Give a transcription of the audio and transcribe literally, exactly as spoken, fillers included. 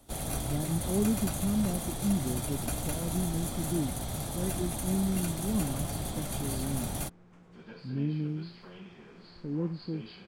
that in order to combat the evils that equality may produce, there is only one special remedy, namely political